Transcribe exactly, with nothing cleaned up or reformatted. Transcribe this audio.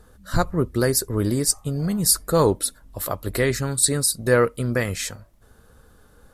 have replaced release in many scopes of application since their invention.